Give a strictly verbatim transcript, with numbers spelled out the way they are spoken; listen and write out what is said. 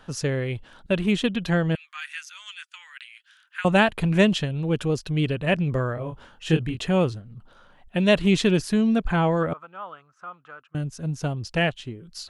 necessary that he should determine by his own authority how that convention, which was to meet at Edinburgh, should be chosen, and that he should assume the power of annulling some judgments and some statutes.